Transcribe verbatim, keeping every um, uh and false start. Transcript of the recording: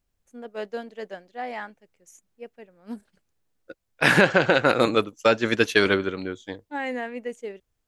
Aslında böyle döndüre döndüre ayağını takıyorsun. Yaparım onu. Anladım. Sadece vida çevirebilirim diyorsun ya. Aynen, bir de çevir.